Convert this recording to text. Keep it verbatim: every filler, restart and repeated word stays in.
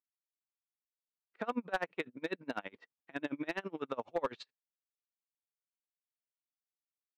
Come back at midnight, and a man with a horse